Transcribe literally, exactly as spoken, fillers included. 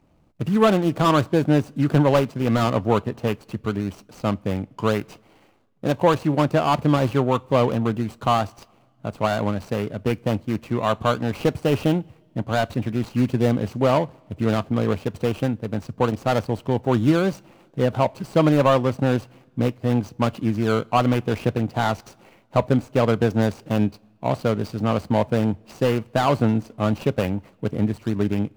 If you run an e-commerce business, you can relate to the amount of work it takes to produce something great. And of course, you want to optimize your workflow and reduce costs. That's why I want to say a big thank you to our partner, ShipStation, and perhaps introduce you to them as well. If you're not familiar with ShipStation, they've been supporting Side Hustle School for years. They have helped so many of our listeners make things much easier, automate their shipping tasks, help them scale their business, and also, this is not a small thing, save thousands on shipping with industry-leading